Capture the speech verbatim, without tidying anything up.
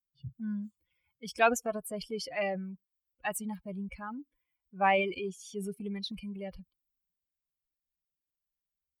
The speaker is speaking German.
Ich glaube, es war tatsächlich, ähm, als ich nach Berlin kam, weil ich hier so viele Menschen kennengelernt habe,